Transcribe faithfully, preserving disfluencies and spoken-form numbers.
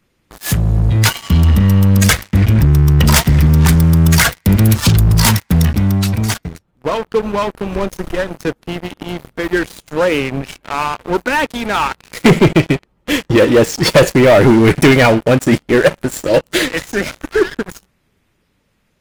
Welcome, welcome once again to P V E Figure Strange. Uh, we're back, Enoch. yeah, yes, yes, we are. We were doing our once a year episode. It's,